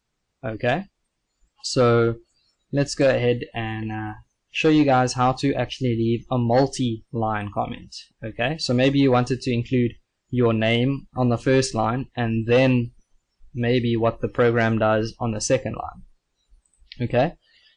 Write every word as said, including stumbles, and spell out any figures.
Okay, so let's go ahead and uh, show you guys how to actually leave a multi-line comment. Okay, so maybe you wanted to include your name on the first line and then maybe what the program does on the second line. Okay,